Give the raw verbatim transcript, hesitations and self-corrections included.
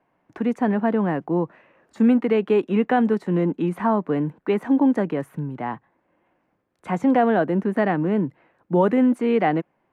토리천을 활용하고 주민들에게 일감도 주는 이 사업은 꽤 성공적이었습니다. 자신감을 얻은 두 사람은 뭐든지라는